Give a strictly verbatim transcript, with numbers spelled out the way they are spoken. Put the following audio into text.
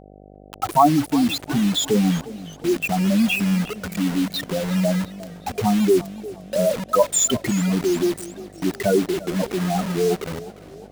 I finally finished King Storm, which I mentioned a few weeks ago, and then I kind of uh, got stuck in the middle with, with COVID and not being out walking.